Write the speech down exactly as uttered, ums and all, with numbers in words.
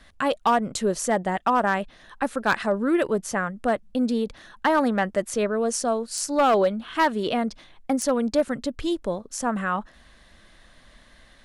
I oughtn't to have said that, ought I? I forgot how rude it would sound, but, indeed, I only meant that Saber was so slow and heavy and, and so indifferent to people, somehow.